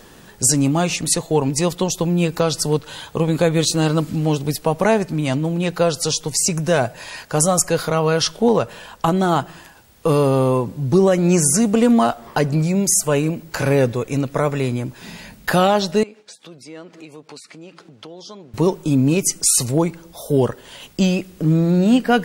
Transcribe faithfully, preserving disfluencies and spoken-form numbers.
занимающимся хором. Дело в том, что мне кажется, вот Рубин Кабирович, наверное, может быть, поправит меня, но мне кажется, что всегда Казанская хоровая школа, она э, была незыблема одним своим кредо и направлением. Каждый студент и выпускник должен был иметь свой хор. И никогда